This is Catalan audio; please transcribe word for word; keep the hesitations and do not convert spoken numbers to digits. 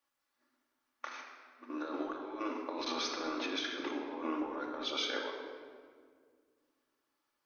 Demoraven els estrangers que trobaven vora casa seva.